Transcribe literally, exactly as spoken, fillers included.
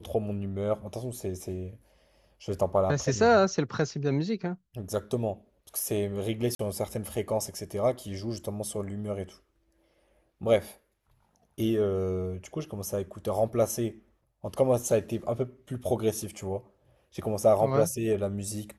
trop mon humeur. Attention, c'est, c'est... je vais t'en parler Bah, après, c'est mais ça, hein, c'est le principe de la musique, hein. exactement. Parce que c'est réglé sur une certaine fréquence, et cetera, qui joue justement sur l'humeur et tout. Bref. Et euh, du coup, j'ai commencé à écouter, remplacer. En tout cas, moi, ça a été un peu plus progressif, tu vois. J'ai commencé à Ouais. remplacer la musique